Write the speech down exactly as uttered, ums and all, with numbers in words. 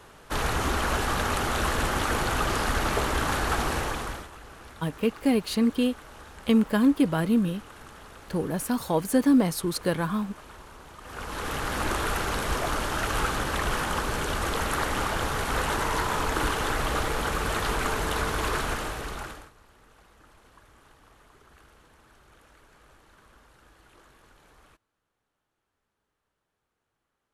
Market correction کے امکان کے بارے میں تھوڑا سا خوفزدہ محسوس کر رہا ہوں۔